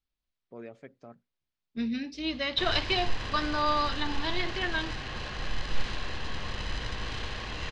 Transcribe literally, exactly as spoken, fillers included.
podía afectar. Ujú, sí, de hecho es que cuando las mujeres entrenan,